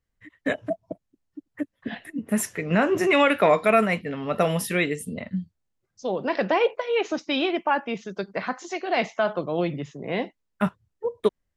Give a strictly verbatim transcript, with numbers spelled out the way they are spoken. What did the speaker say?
確かに何時に終わるかわからないっていうのもまた面白いですね。そう。なんか大体、そして家でパーティーするときってはちじぐらいスタートが多いんですね。あ、もっと